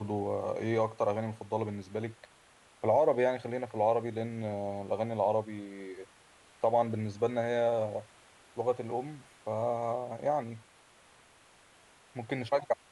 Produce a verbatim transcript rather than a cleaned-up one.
برضو آه، ايه اكتر اغاني مفضله بالنسبه لك في العربي؟ يعني خلينا في العربي، لان آه، الاغاني العربي طبعا بالنسبه لنا هي لغه الام، فيعني ممكن نشجع.